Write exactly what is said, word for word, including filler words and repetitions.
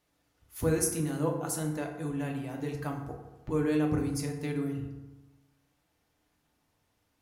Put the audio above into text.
Fue destinado a Santa Eulalia del Campo, pueblo de la provincia de Teruel.